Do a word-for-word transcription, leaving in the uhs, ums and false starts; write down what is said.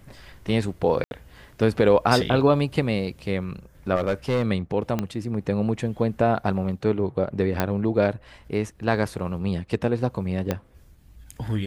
tiene su poder. Entonces, pero al, sí. algo a mí que me, que la verdad que me importa muchísimo y tengo mucho en cuenta al momento de, lugar, de viajar a un lugar es la gastronomía. ¿Qué tal es la comida allá? Uy,